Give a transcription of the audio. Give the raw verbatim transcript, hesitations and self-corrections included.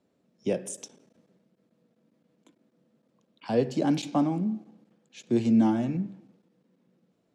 Jetzt. Halt die Anspannung, spür hinein